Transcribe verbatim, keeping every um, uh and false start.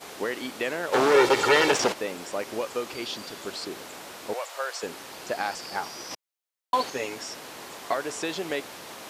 where to eat dinner, or the grandest of things, like what vocation to pursue, or what person to ask out. All things, our decision make,